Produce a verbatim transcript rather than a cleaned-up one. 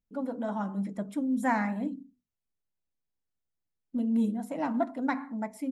công việc đòi hỏi mình phải tập trung dài ấy, mình nghỉ nó sẽ làm mất cái mạch mạch suy